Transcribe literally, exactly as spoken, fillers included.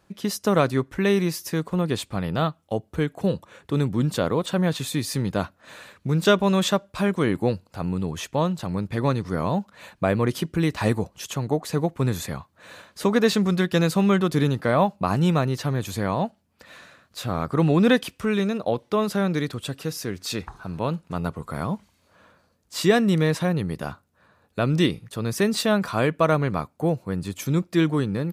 키스터 라디오 플레이리스트 코너 게시판이나 어플 콩 또는 문자로 참여하실 수 있습니다. 문자 번호 샵 팔구일공, 단문 오십 원, 장문 백 원이고요. 말머리 키플리 달고 추천곡 세 곡 보내주세요. 소개되신 분들께는 선물도 드리니까요. 많이 많이 참여해주세요. 자, 그럼 오늘의 키플리는 어떤 사연들이 도착했을지 한번 만나볼까요? 지안님의 사연입니다. 람디, 저는 센치한 가을바람을 맞고 왠지 주눅 들고 있는